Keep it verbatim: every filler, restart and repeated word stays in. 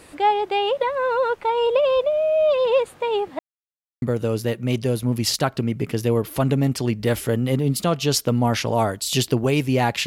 Those that made those movies stuck to me because they were fundamentally different. And it's not just the martial arts, just the way the action